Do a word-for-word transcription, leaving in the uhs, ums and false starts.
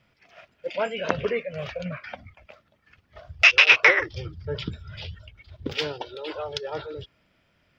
पानी का बड़ी करना करना या लोग आ यहाँ